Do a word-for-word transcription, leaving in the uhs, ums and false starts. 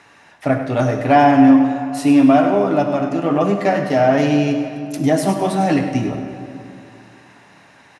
fracturas de cráneo. Sin embargo, la parte urológica ya hay, ya son cosas electivas.